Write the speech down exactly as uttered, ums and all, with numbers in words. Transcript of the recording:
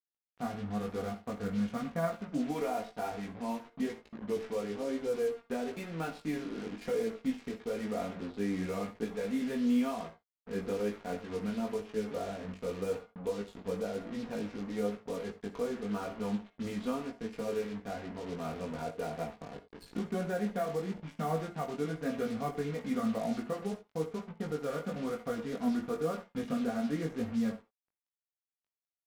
تحریم ها رو دارن خاطر نشان کرد. عبور از تحریم ها یک دشواری هایی داره. در این مسیر شاید هیچ کشوری به اندازه ایران به دلیل نیاز دارای تجربه نباشه و انشالله با استفاده از این تجربیات با اتکای به مردم میزان فشار این تحریم ها به مردم به حد اقل خواهد رسید. دکتر ظریف درباره پیشنهاد تبادل زندانی ها بین ایران و آمریکا گفت پاسخی که وزارت امور خارجه آمریکا داد نشان دهنده ذهنیت